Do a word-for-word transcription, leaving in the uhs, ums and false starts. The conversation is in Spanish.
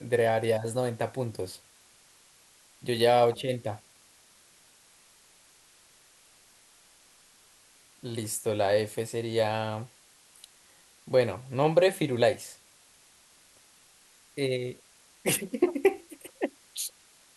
Drearías noventa puntos. Yo ya ochenta. Listo, la F sería, bueno, nombre Firulais. Eh,